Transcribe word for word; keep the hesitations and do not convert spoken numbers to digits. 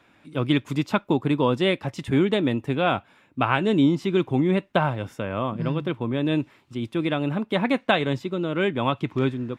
여기를 굳이 찾고 그리고 어제 같이 조율된 멘트가 많은 인식을 공유했다였어요. 이런 음. 것들 보면은 이제 이쪽이랑은 함께 하겠다 이런 시그널을 명확히 보여준